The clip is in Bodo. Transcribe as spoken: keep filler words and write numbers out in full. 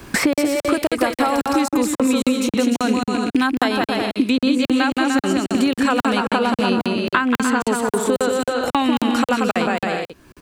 से फोथायजाथाव जिसुखौ मिजिंथिदोंमोन, नाथाय बिनि जेंनाफोरजों डिल खालामै खालामै आंनि साहसखौसो खम खालामबाय।